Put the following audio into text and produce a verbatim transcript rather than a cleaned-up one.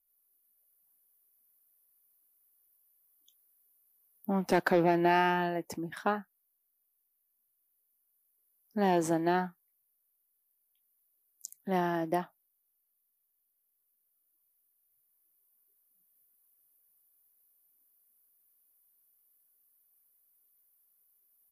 אותה כוונה לתמיכה, להאזנה, לאהדה.